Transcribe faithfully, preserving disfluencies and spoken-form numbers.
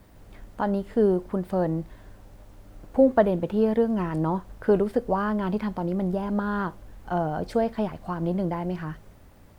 ตอนนี้คือคุณเฟิร์นพุ่งประเด็นไปที่เรื่องงานเนาะคือรู้สึกว่างานที่ทำตอนนี้มันแย่มากเอ่อช่วยขยายความนิดนึงได้ไหมคะ